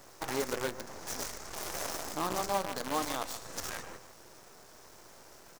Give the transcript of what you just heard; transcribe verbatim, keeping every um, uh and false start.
Bien, perfecto. No, no, no, demonios.